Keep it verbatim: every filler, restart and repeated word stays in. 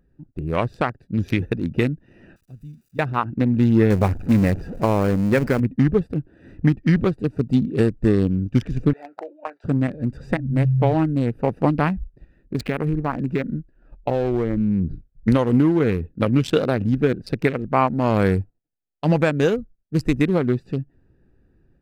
Det er også sagt, nu siger jeg det igen. Fordi jeg har nemlig øh, vagten i nat, og øh, jeg vil gøre mit ypperste. Mit ypperste, fordi at, øh, du skal selvfølgelig have en god og interessant nat foran, øh, for, foran dig. Det skal du hele vejen igennem. Og øh, når, du nu, øh, når du nu sidder der alligevel, så gælder det bare om at, øh, om at være med, hvis det er det, du har lyst til.